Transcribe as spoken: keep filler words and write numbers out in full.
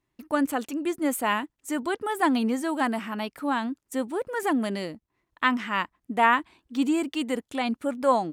कनसाल्टिं बिजनेसआ जोबोद मोजाङैनो जौगानो हानायखौ आं जोबोद मोजां मोनो। आंहा दा गिदिर गिदिर क्लाइन्टफोर दं।